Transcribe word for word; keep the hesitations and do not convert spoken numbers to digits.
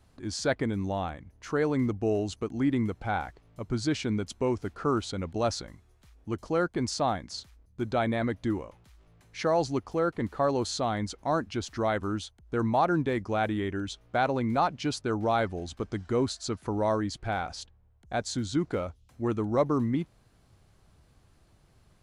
is second in line, trailing the Bulls but leading the pack, a position that's both a curse and a blessing. Leclerc and Sainz, the dynamic duo. Charles Leclerc and Carlos Sainz aren't just drivers, they're modern-day gladiators, battling not just their rivals but the ghosts of Ferrari's past. At Suzuka, where the rubber meets